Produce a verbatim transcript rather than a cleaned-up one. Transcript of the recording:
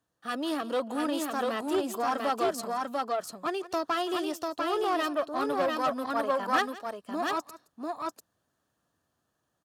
हामी हाम्रो गुणस्तरमाथि गर्व गर्छौं गर्व गर्छौं अनि तपाईले यस्तो नराम्रो अनुभव गर्नु परेकामा म म